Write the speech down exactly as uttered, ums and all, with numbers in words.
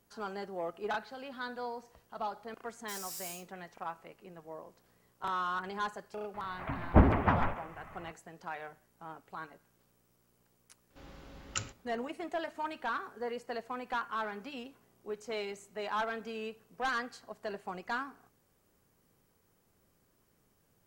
network. It actually handles about ten percent of the internet traffic in the world. Uh, and it has a tier one uh, platform that connects the entire uh, planet. Then within Telefonica, there is Telefonica R and D, which is the R and D branch of Telefonica.